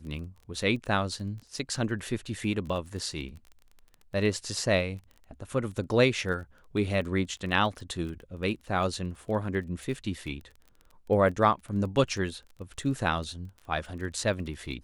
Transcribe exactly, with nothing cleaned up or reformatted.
evening was eight thousand six hundred fifty feet above the sea. That is to say, at the foot of the glacier, we had reached an altitude of eight thousand four hundred fifty feet, or a drop from the Butchers of two thousand five hundred seventy feet.